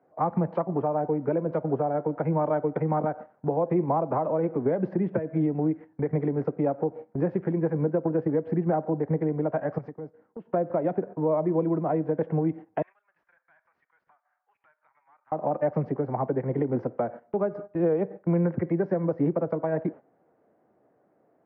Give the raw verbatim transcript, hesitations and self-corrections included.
आंख में चाकू घुसा रहा है, कोई गले में चाकू घुसा रहा है, कोई कहीं मार रहा है, कोई कहीं मार रहा है। बहुत ही मार धाड़ और एक वेब सीरीज टाइप की ये मूवी देखने के लिए मिल सकती है आपको। जैसी फीलिंग जैसे मिर्जापुर जैसी वेब सीरीज में आपको देखने के लिए मिला था एक्शन सीक्वेंस उस टाइप का, या फिर अभी बॉलीवुड में आई लेटेस्ट मूवी और एक्शन सीक्वेंस वहां पे देखने के लिए मिल सकता है। तो गाइस एक मिनट के टीजर से हम बस यही पता चल पाया कि